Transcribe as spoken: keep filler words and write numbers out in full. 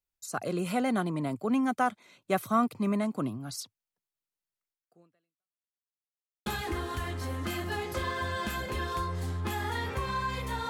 eli Helena-niminen kuningatar ja Frank-niminen kuningas.